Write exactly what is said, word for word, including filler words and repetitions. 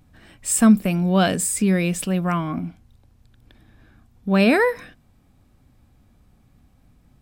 Something was seriously wrong. Where?